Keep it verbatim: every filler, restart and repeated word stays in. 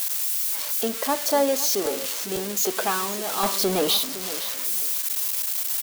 Inkatha Yesui means the crown of the nation.